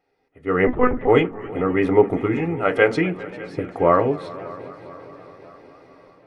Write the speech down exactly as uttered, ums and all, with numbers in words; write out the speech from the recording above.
"A very important point, and a reasonable conclusion, I fancy," said Quarles.